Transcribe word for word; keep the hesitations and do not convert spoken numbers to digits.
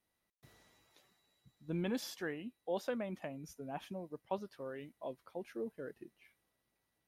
The Ministry also maintains the National Repository of Cultural Heritage.